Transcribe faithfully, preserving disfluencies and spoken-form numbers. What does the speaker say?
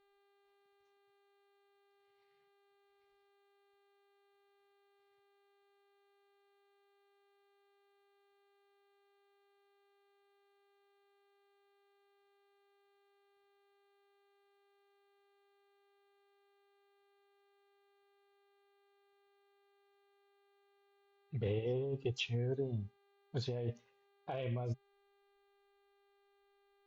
Ve, qué chévere. O sea, además